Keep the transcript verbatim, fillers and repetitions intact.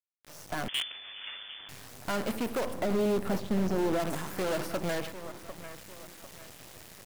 Um, um, if you've got any questions or um, feel a submerged